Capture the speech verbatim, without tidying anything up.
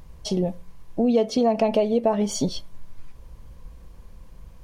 Où y a-t-il un quincaillier par ici?